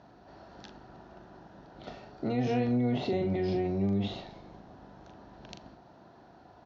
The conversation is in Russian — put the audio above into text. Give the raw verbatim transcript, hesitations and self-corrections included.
Не женюсь, я не женюсь.